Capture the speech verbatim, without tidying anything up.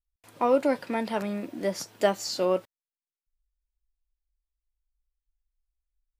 I would recommend having this death sword.